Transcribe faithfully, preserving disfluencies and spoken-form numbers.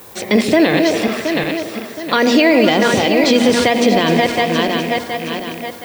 and sinners. On hearing this, Jesus said to them,